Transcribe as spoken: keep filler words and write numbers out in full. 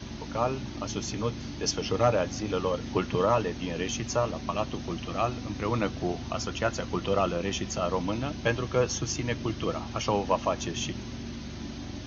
local a susținut desfășurarea zilelor culturale din Reșița la Palatul Cultural împreună cu Asociația Culturală Reșița Română, pentru că susține cultura. Așa o va face și